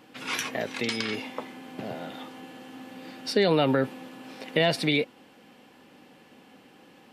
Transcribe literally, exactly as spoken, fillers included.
at the uh, serial number. It has to be